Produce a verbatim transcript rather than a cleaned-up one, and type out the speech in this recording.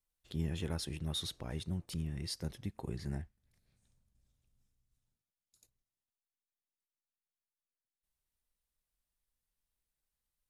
Que as gerações de nossos pais não tinham esse tanto de coisa, né?